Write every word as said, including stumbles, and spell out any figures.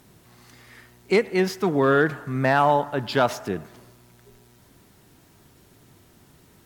It is the word maladjusted.